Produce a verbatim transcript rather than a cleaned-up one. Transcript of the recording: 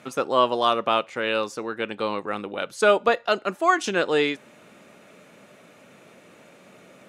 that love a lot about trails that we're going to go around the web. So, but un unfortunately,